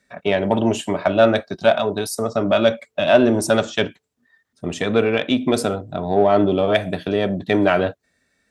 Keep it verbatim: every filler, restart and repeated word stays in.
يعني برضه مش في محلها إنك تترقى وأنت لسه مثلًا بقى لك أقل من سنة في الشركة، فمش هيقدر يرقّيك مثلًا، أو هو عنده لوائح داخلية بتمنع ده.